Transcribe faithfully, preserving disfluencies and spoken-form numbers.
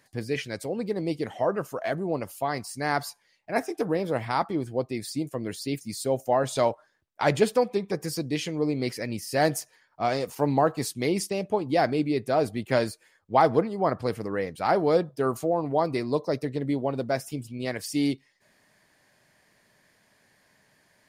position that's only going to make it harder for everyone to find snaps. And I think the Rams are happy with what they've seen from their safety so far. So I just don't think that this addition really makes any sense. Uh, from Marcus May's standpoint, yeah, maybe it does, because why wouldn't you want to play for the Rams? I would. They're four and one. They look like they're going to be one of the best teams in the N F C.